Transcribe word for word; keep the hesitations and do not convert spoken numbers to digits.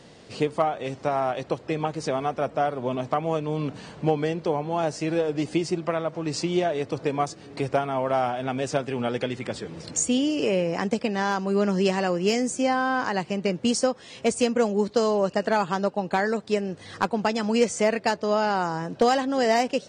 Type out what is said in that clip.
Jefa, esta, estos temas que se van a tratar, bueno, estamos en un momento, vamos a decir, difícil para la policía y estos temas que están ahora en la mesa del Tribunal de Calificaciones. Sí, eh, antes que nada, muy buenos días a la audiencia, a la gente en piso. Es siempre un gusto estar trabajando con Carlos, quien acompaña muy de cerca toda, todas las novedades que